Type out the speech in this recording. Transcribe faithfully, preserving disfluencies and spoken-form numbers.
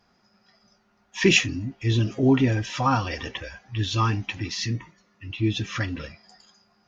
Fission is an audio file editor designed to be simple and user-friendly.